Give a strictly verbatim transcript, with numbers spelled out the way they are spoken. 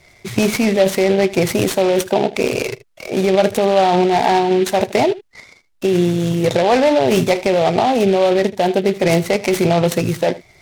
difícil de hacer, de que sí, solo es como que llevar todo a, una, a un sartén y revuélvelo y ya quedó, ¿no? Y no va a haber tanta diferencia que si no lo seguiste